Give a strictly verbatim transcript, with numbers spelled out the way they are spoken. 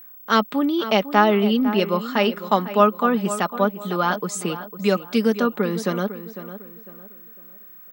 আপুনি এটা ঋণ ব্যৱসায়িক সম্পৰ্কৰ হিচাপত লোৱা উচিত, ব্যক্তিগত প্ৰয়োজনত